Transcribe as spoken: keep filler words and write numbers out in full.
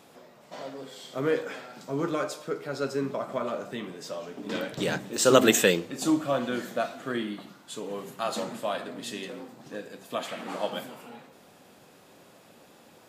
I mean, I would like to put Khazad's in, but I quite like the theme of this army. You know, yeah, it's a lovely theme. It's all kind of that pre sort of Azog fight that we see in the, the flashback in The Hobbit.